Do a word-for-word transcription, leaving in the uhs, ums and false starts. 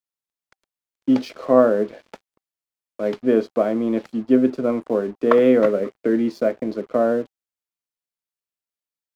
each card like this, but I mean if you give it to them for a day or like thirty seconds a card,